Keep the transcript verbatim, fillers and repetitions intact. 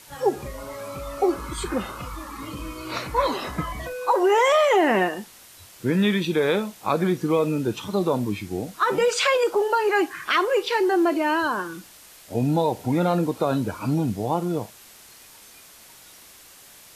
어, 어, 시끄러워. 어, 아, 왜? 웬일이시래? 아들이 들어왔는데 쳐다도 안 보시고. 아, 내일 샤이니 공방이라 안무 익히 한단 말이야. 엄마가 공연하는 것도 아닌데 안무는 뭐하러요?